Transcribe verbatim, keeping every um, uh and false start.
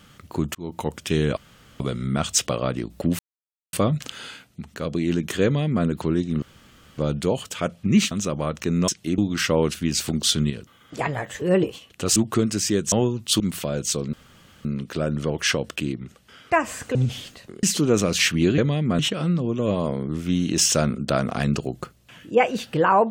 Kulturcocktail im März bei Radio Kufa. Gabriele Krämer, meine Kollegin, war dort, hat nicht ganz, aber hat genau eben geschaut, wie es funktioniert. Ja, natürlich. Das, du könntest jetzt auch zum Fall so einen kleinen Workshop geben. Das nicht. Siehst du das als schwierig, manche an, oder wie ist dein, dein Eindruck? Ja, ich glaube,